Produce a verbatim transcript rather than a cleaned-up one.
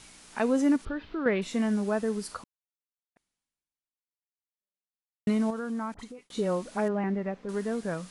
I was in a perspiration and the weather was cold. And in order not to get chilled, I landed at the Ridotto.